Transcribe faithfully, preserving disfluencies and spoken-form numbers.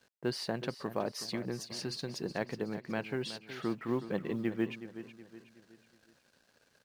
This center provides students assistance in academic matters through group and individual